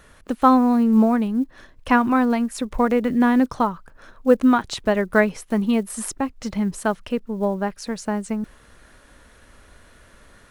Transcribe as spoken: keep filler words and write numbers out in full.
The following morning, Count Marlanx reported at nine o'clock, with much better grace than he had suspected himself capable of exercising.